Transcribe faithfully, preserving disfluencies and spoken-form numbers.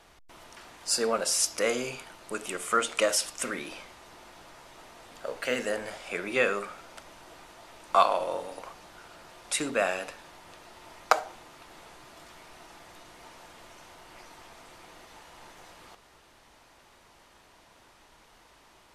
So you want to stay with your first guess of three. Okay then, here we go. Oh, too bad.